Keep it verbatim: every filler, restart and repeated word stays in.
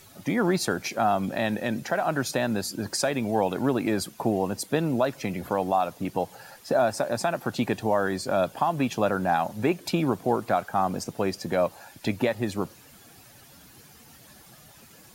do your research um, and, and try to understand this exciting world. It really is cool, and it's been life-changing for a lot of people. Uh, sign up for Teeka Tiwari's uh, Palm Beach letter now. big t report dot com is the place to go to get his report.